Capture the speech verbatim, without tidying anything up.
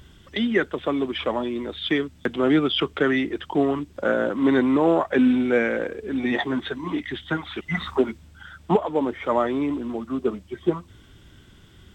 هي تصلب الشرايين الصير مبيض السكري تكون من النوع اللي احنا نسميه اكستنسيف، يشمل معظم الشرايين الموجودة بالجسم